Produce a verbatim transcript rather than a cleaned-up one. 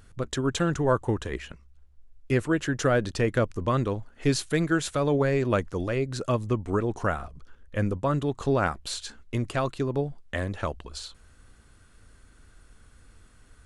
But to return to our quotation. If Richard tried to take up the bundle, his fingers fell away like the legs of the brittle crab, and the bundle collapsed, incalculable and helpless.